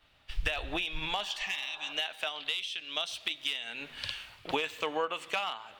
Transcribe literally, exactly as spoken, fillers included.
that we must have, and that foundation must begin with the Word of God.